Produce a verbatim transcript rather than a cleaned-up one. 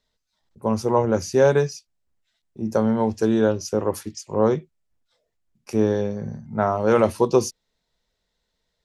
conocer los glaciares y también me gustaría ir al Cerro Fitzroy, que nada, veo las fotos